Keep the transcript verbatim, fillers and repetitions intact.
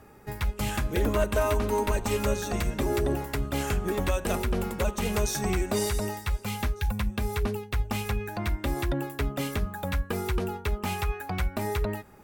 Mibatangu bachina silo, mibata bachina silo.